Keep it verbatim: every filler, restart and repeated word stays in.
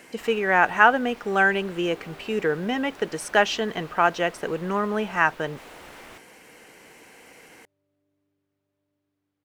to figure out how to make learning via computer mimic the discussion and projects that would normally happen